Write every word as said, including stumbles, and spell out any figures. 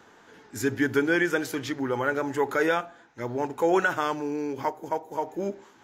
ze biedeneri zanisojibu la mananga mjokaya ngabu kaona hamu haku haku haku